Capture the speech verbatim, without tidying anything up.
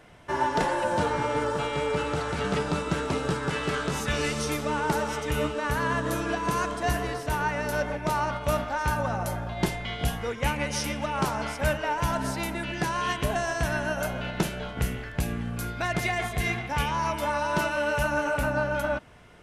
She was, her love seemed to blind her. Majestic power.